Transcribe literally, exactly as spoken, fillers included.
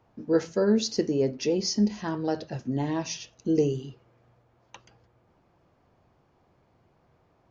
refers to the adjacent hamlet of Nash Lee.